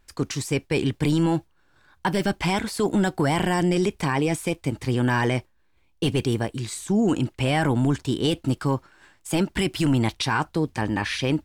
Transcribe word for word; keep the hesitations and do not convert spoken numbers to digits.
con Giuseppe il Primo, aveva perso una guerra nell'Italia settentrionale e vedeva il suo impero multietnico sempre più minacciato dal nascente